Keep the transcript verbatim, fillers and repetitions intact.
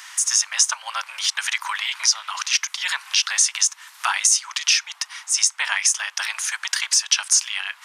Dass der Semestermonat nicht nur für die Kollegen, sondern auch die Studierenden stressig ist, weiß Judith Schmidt. Sie ist Bereichsleiterin für Betriebswirtschaftslehre.